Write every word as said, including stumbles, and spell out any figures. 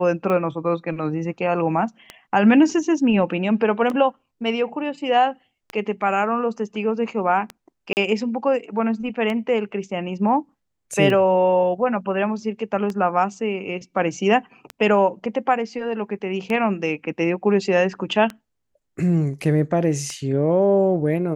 dentro de nosotros que nos dice que hay algo más. Al menos esa es mi opinión, pero por ejemplo, me dio curiosidad que te pararon los testigos de Jehová, que es un poco, de- bueno, es diferente del cristianismo, Sí. pero bueno, podríamos decir que tal vez la base es parecida, pero ¿qué te pareció de lo que te dijeron, de que te dio curiosidad de escuchar? ¿Qué me pareció? Bueno,